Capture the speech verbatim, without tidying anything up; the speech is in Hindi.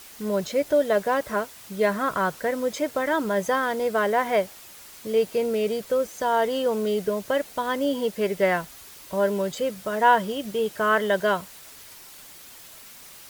मुझे तो लगा था यहाँ आकर मुझे बड़ा मज़ा आने वाला है, लेकिन मेरी तो सारी उम्मीदों पर पानी ही फिर गया और मुझे बड़ा ही बेकार लगा।